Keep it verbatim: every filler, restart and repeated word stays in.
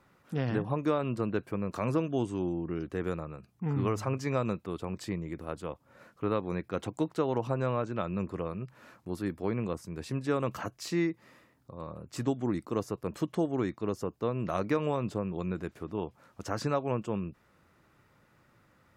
예. 근데 황교안 전 대표는 강성보수를 대변하는 그걸 음. 상징하는 또 정치인이기도 하죠. 그러다 보니까 적극적으로 환영하지는 않는 그런 모습이 보이는 것 같습니다. 심지어는 같이 어, 지도부로 이끌었었던 투톱으로 이끌었었던 나경원 전 원내대표도 자신하고는 좀